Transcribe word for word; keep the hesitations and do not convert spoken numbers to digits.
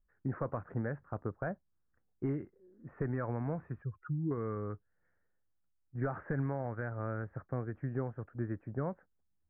une fois par trimestre à peu près. Et ces meilleurs moments, c'est surtout euh, du harcèlement envers euh, certains étudiants, surtout des étudiantes,